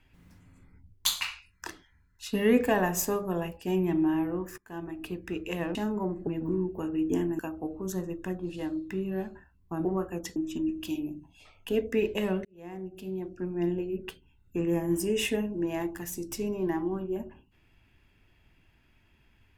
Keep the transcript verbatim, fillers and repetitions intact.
Shirika la soka la Kenya maarufu kama K P L mchango mkubwa kwa vijana katika kukuza vipaji vya mpira wa miguu katika nchini Kenya. K P L yaani Kenya Premier League ilianzishwa miaka sitini na moja